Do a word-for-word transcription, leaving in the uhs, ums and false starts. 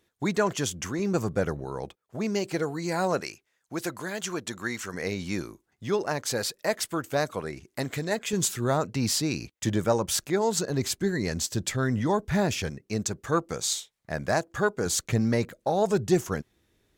We don't just dream of a better world, we make it a reality. With a graduate degree from A U, you'll access expert faculty and connections throughout D C to develop skills and experience to turn your passion into purpose. And that purpose can make all the difference.